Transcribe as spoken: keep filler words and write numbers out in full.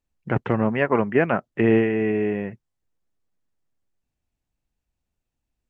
Gastronomía colombiana. Eh,